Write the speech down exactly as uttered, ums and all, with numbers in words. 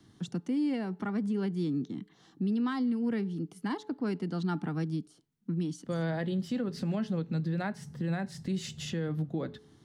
что ты проводила деньги. Минимальный уровень, ты знаешь, какой ты должна проводить в месяц? Ориентироваться можно вот на двенадцать-тринадцать тысяч в год.